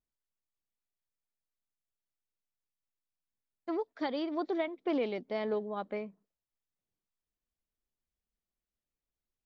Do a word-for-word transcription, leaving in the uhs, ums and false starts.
तो वो खरीद वो तो रेंट पे ले लेते हैं लोग वहां पे।